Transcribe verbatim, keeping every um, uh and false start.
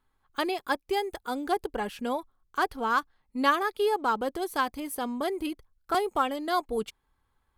અને અત્યંત અંગત પ્રશ્નો અથવા નાણાકીય બાબતો સાથે સંબંધિત કંઈપણ ન પૂછ